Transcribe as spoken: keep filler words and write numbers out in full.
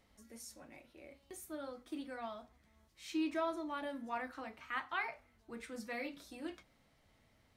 This one right here. This little kitty girl, she draws a lot of watercolor cat art, which was very cute.